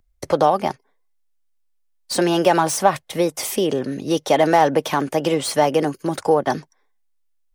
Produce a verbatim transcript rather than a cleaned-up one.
på dagen. Som i en gammal svartvit film gick jag den välbekanta grusvägen upp mot gården.